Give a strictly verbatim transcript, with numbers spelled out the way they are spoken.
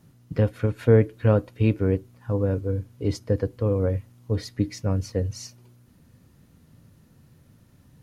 The preferred crowd favorite, however, is the dottore, who speaks nonsense.